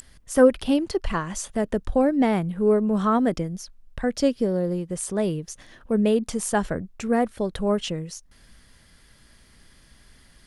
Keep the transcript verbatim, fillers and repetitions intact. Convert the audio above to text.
So it came to pass that the poor men who were Muhammadans, particularly the slaves, were made to suffer dreadful tortures.